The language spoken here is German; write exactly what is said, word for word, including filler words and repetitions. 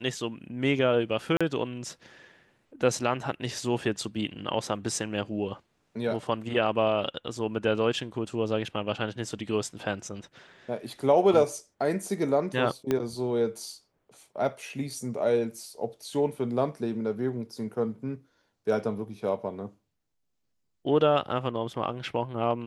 nicht so mega überfüllt und das Land hat nicht so viel zu bieten, außer ein bisschen mehr Ruhe. Ja. Wovon wir aber so mit der deutschen Kultur, sage ich mal, wahrscheinlich nicht so die größten Fans sind. Ja, ich glaube, das einzige Land, ja. was wir so jetzt abschließend als Option für ein Landleben in Erwägung ziehen könnten, wäre halt dann wirklich Japan, ne? Oder einfach nur, um es mal angesprochen haben,